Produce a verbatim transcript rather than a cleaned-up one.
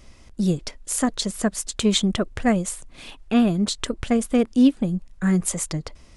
Yet such a substitution took place, and took place that evening, I insisted.